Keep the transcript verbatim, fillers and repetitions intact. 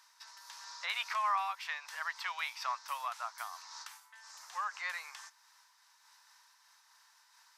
eighty car auctions every two weeks on tow lot dot com. We're getting